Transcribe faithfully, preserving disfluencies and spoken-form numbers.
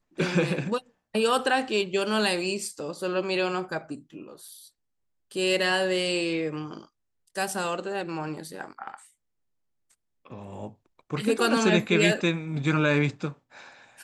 Eh, bueno, hay otra que yo no la he visto, solo miré unos capítulos, que era de mm, Cazador de Demonios, se llama. Oh, ¿por Es qué que todas las cuando me series que fui a- viste yo no las he visto?